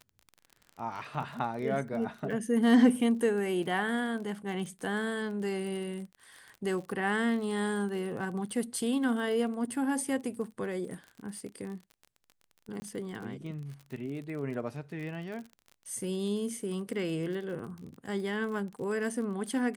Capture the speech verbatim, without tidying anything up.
Ajá, qué Sí, sí, bacán. clase- gente de Irán, de Afganistán, de, de Ucrania, de a muchos chinos, había muchos asiáticos por allá, así que le enseñaba Oye, qué ella. entrete, bueno, ¿y la pasaste bien allá? Sí, sí, increíble. lo- Allá en Vancouver hacen muchas